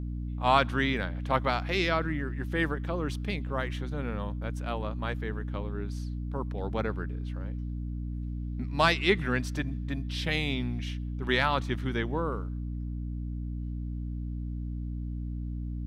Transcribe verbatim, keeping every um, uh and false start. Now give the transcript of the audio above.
Audrey, and I talk about, hey, Audrey, your, your favorite color is pink, right? She goes, no, no, no, that's Ella. My favorite color is purple, or whatever it is, right? My ignorance didn't, didn't change the reality of who they were.